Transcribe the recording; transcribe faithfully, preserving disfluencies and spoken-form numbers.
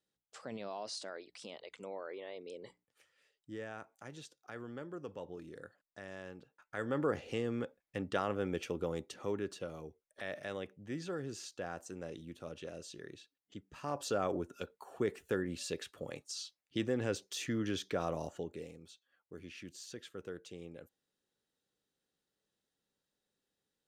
perennial all-star you can't ignore, you know what I mean? Yeah, I just, I remember the bubble year, and I remember him and Donovan Mitchell going toe-to-toe, and, and like, these are his stats in that Utah Jazz series. He pops out with a quick thirty-six points. He then has two just god-awful games where he shoots six for thirteen.